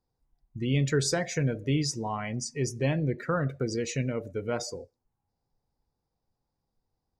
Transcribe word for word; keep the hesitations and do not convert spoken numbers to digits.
The intersection of these lines is then the current position of the vessel.